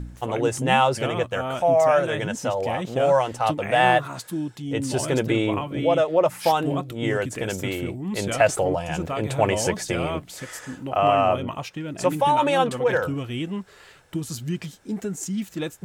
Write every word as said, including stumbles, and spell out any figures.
on the list now is going to get their car. They're going to sell a lot more on top of that. It's just going to be, what a what a fun year it's going to be in Tesla land in twenty sixteen. Um, so follow me on Twitter. Du hast es wirklich intensiv die letzten